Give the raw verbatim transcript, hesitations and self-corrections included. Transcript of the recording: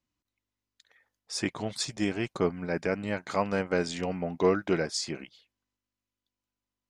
C'est considéré comme la dernière grande invasion mongole de la Syrie.